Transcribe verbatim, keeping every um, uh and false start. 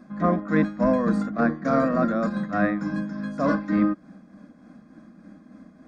Concrete pours to back our log of claims, so keep